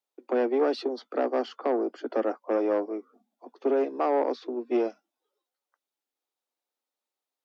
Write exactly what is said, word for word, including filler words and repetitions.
pojawiła się sprawa szkoły przy torach kolejowych, o której mało osób wie.